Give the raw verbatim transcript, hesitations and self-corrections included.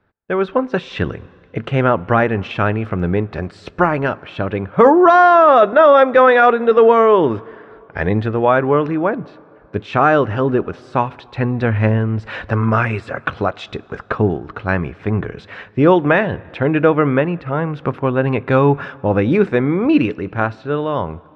There was once a shilling. It came out bright and shiny from the mint and sprang up, shouting, "Hurrah! Now I'm going out into the world!" And into the wide world he went. The child held it with soft, tender hands. The miser clutched it with cold, clammy fingers. The old man turned it over many times before letting it go, while the youth immediately passed it along.